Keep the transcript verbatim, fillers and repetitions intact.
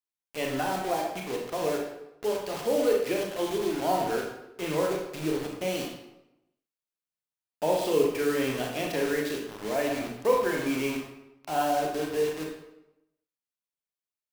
and non-black people of color, well, to hold it just a little longer in order to feel the pain. Also, during uh, anti-racist variety program meeting, uh, the, the, the